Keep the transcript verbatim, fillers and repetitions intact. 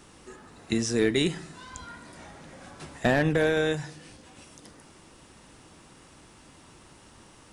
is ready, and uh,